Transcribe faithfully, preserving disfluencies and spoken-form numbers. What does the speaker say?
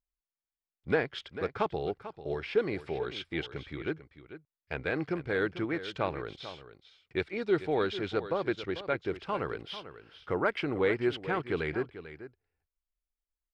Next, the couple or shimmy force is computed and then compared to its tolerance. If either force is above its respective tolerance, correction weight is calculated